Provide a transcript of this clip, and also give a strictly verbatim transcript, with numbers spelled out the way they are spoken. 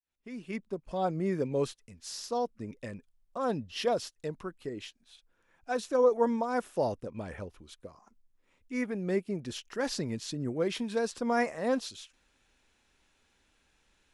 He heaped upon me the most insulting and unjust imprecations, as though it were my fault that my health was gone, even making distressing insinuations as to my ancestry.